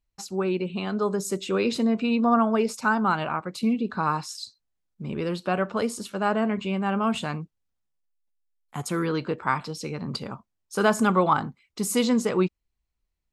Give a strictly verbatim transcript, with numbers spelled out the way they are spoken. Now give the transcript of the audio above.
way to handle the situation. If you even want to waste time on it, opportunity cost, maybe there's better places for that energy and that emotion. That's a really good practice to get into. So that's number one, decisions that we